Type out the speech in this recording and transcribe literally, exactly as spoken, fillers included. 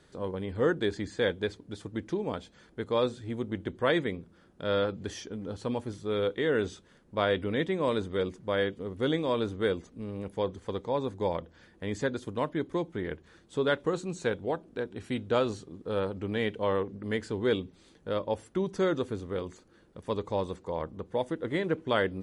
Uh, when he heard this, he said this, this would be too much, because he would be depriving uh, the sh- some of his uh, heirs by donating all his wealth, by uh, willing all his wealth um, for, the, for the cause of God. And he said this would not be appropriate. So that person said, what that if he does uh, donate or makes a will uh, of two-thirds of his wealth for the cause of God? The Prophet again replied,